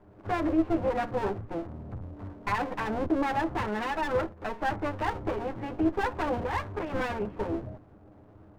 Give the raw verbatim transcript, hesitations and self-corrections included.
सगळी शिगेला पोहोचते. आज आम्ही तुम्हाला सांगणार आहोत अशाच एका सेलिब्रिटीच्या पहिल्या प्रेमाविषयी.